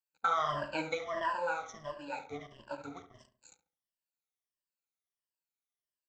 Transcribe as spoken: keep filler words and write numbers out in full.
Um, and they were not allowed to know the identity of the witnesses.